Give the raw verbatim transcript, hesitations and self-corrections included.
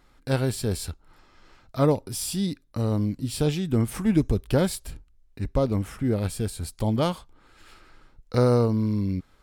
R S S. Alors, si euh, il s'agit d'un flux de podcast et pas d'un flux R S S standard, euh,